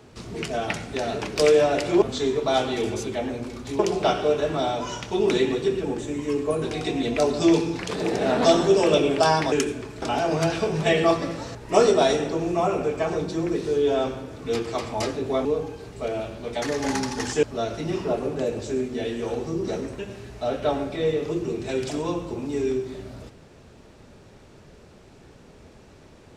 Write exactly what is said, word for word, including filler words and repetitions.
Dạ, dạ, tôi chú mục sư có ba điều mà tôi cảm ơn chú cũng đặt tôi để mà huấn luyện và giúp cho mục sư Dương có được cái kinh nghiệm đau thương. À, tên của tôi là người ta mà phải ông, ông hay nói nói như vậy. Tôi muốn nói là tôi cảm ơn Chúa vì tôi uh, được học hỏi từ qua Chúa và, và cảm ơn mục sư là thứ nhất là vấn đề mục sư dạy dỗ hướng dẫn ở trong cái bước đường theo Chúa cũng như